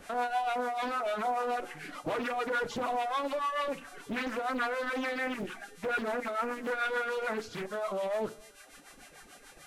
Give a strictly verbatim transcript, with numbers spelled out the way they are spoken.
و یاد چاق میزنه دل من به سینه ها